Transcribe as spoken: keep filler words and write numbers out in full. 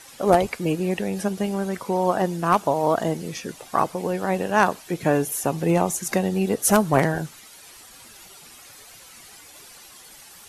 like maybe you're doing something really cool and novel and you should probably write it out because somebody else is going to need it somewhere.